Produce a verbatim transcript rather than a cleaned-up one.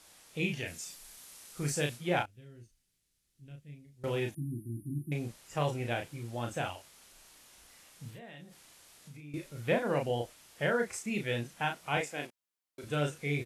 agents who said, yeah, there's nothing really nothing tells me that he wants out. Then the venerable Eric Stevens at Iceman does a